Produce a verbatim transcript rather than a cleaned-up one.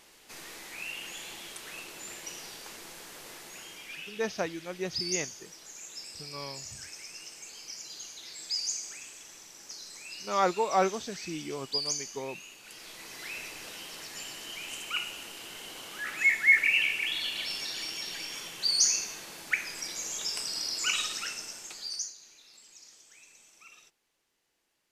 Un desayuno al día siguiente. Eso no... No, algo, algo sencillo, económico.